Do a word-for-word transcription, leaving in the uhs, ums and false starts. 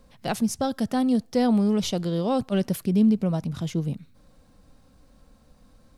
ואף מספר קטן יותר מונו לשגרירות או לתפקידים דיפלומטיים חשובים.